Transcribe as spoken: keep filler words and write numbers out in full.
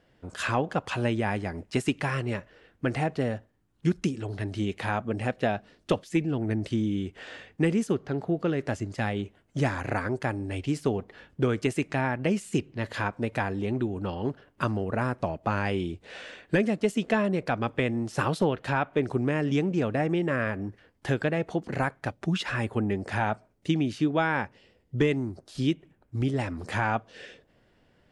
เขากับภรรยาอย่างเจสสิก้าเนี่ยมันแทบจะยุติลงทันทีครับมันแทบจะจบสิ้นลงทันทีในที่สุดทั้งคู่ก็เลยตัดสินใจหย่าร้างกันในที่สุดโดยเจสสิก้าได้สิทธิ์นะครับในการเลี้ยงดูน้องอโมราต่อไปหลังจากเจสสิก้าเนี่ยกลับมาเป็นสาวโสดครับเป็นคุณแม่เลี้ยงเดี่ยวได้ไม่นานเธอก็ได้พบรักกับผู้ชายคนหนึ่งครับที่มีชื่อว่าเบนคีธมิแลมครับ